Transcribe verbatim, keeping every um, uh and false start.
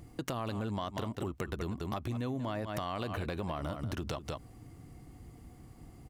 താളങ്ങൾ മാത്രം ഉൾപ്പെട്ടതും അഭിന്നവുമായ താളഘടകമാണ് ദ്രുതം.